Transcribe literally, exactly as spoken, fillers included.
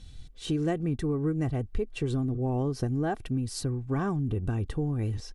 She led me to a room that had pictures on the walls and left me surrounded by toys.